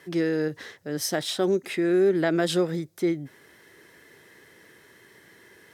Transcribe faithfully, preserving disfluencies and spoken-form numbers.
euh, sachant que la majorité